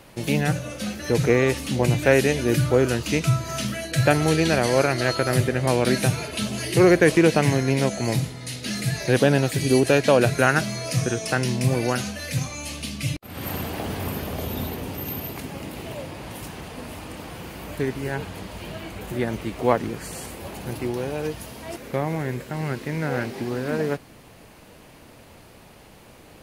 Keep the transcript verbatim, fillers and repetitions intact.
Argentina, lo que es Buenos Aires, del pueblo en sí. Están muy lindas las gorras, mirá, acá también tenés más gorritas. Yo creo que estos estilos están muy lindos, como depende, no sé si te gusta esta o las planas, pero están muy buenas. Feria de anticuarios, antigüedades. Acabamos de entrar a una tienda de antigüedades.